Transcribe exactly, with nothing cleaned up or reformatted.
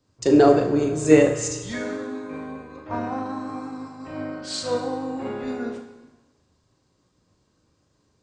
to know that we exist. You are so